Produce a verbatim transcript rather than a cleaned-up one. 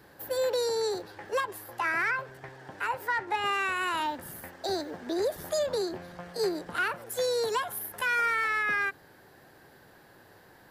City. Let's start. Alphabets. A, B, C, D, E, F, G. Let's